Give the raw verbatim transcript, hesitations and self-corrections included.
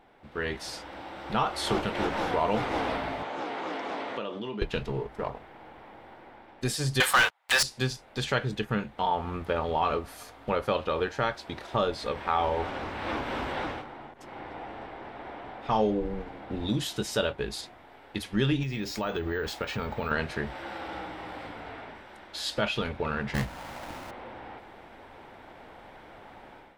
brakes. Not so gentle with the throttle, but a little bit gentle with the throttle. This is different. This this this track is different um than a lot of what I felt at other tracks because of how how loose the setup is. It's really easy to slide the rear, especially on corner entry. Especially in corner entry.